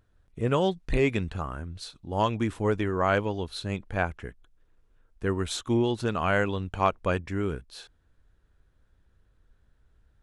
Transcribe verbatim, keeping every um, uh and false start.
In old pagan times, long before the arrival of Saint Patrick, there were schools in Ireland taught by Druids.